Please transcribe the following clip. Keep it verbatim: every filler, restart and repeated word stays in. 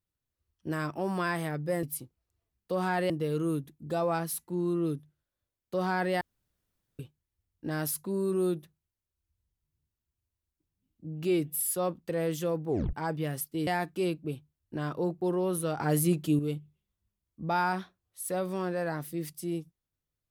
na Ụmụahịa Bentie tụgharịa Ende Road gawa School Road, tụgharịa na School Road Gate Sub-Treasure Board, Abia State, aka ekpe na okporo ụzọ Azikiwe gbaa seven hundred fifty